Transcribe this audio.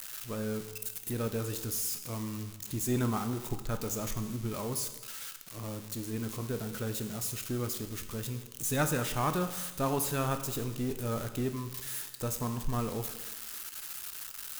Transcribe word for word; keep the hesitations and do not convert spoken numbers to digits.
weil jeder, der sich das, ähm, die Sehne mal angeguckt hat, das sah schon übel aus. Äh, die Sehne kommt ja dann gleich im ersten Spiel, was wir besprechen. Sehr, sehr schade. Daraus her hat sich umge- äh, ergeben, dass man nochmal auf